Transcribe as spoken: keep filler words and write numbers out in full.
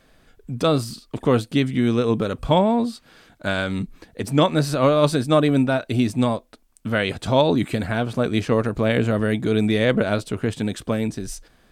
does, of course, give you a little bit of pause. Um, it's not necessarily, also it's not even that he's not very tall. You can have slightly shorter players who are very good in the air, but as Tor Christian explains, his